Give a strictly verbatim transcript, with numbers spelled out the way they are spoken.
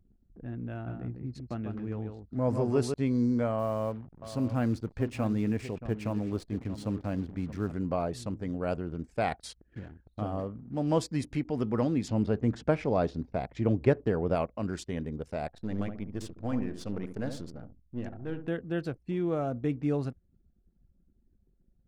and uh, he spun his wheels. Well, the listing, uh, sometimes the pitch on the initial pitch on the listing can sometimes be driven by something rather than facts. Yeah. Uh, well, most of these people that would own these homes, I think, specialize in facts. You don't get there without understanding the facts, and they might be disappointed if somebody finesses them. Yeah, there, there there's a few uh, big deals that